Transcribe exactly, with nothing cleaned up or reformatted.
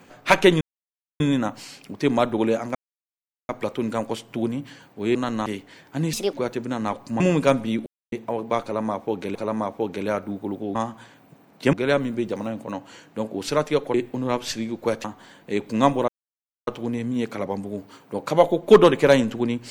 hakɛ ɲini na u tɛ maa dogolen an ka plateau kan kɔ tuguni o ye na na ani Sidi Kuyate bɛna na kuma mun kan bi aw b'a kalama fɔ gɛlɛya kalama fɔ gɛlɛya dugukolo ko gɛlɛya min bɛ jamana in kɔnɔ donc o siratigɛ kɔ honorable Sidi Kuyate kunkan bɔra tuguni min ye Kalabanbugu donc kabako ko dɔ de kɛra yen tuguni